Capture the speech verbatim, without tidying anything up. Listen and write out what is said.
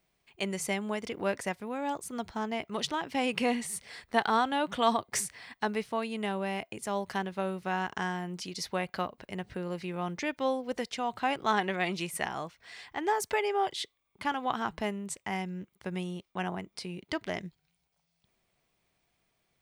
in the same way that it works everywhere else on the planet, much like Vegas. There are no clocks, and before you know it, it's all kind of over, and you just wake up in a pool of your own dribble with a chalk outline around yourself. And that's pretty much kind of what happened um, for me when I went to Dublin.